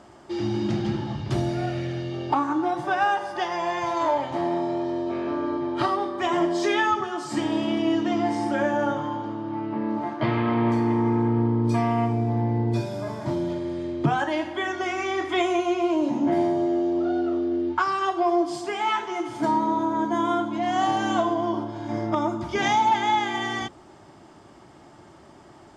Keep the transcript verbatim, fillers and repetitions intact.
On the first day, hope that you will see this through. But if you're leaving, I won't stand in front of you again.